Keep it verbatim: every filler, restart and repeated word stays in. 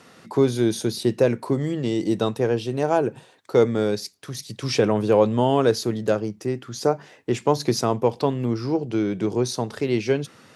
Causes sociétales communes et et d'intérêt général, comme, heu, c tout ce qui touche à l'environnement, la solidarité, tout ça et je pense que c'est important de nos jours de de recentrer les jeunes